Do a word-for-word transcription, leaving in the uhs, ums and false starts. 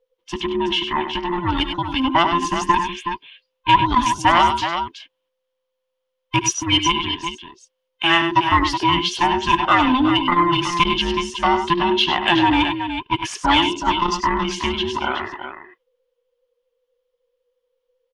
Taking a charge of the molecular feedback system, it lists out its stages, and the first stage starts at early, early stages of dementia, and it explains what those early stages are.